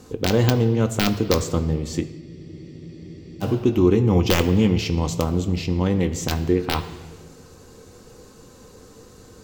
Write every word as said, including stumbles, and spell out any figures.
برای همین میاد سمت داستان نویسی. مربوط به دوره نوجوانی میشیماست و هنوز میشیمای نویسنده قبل.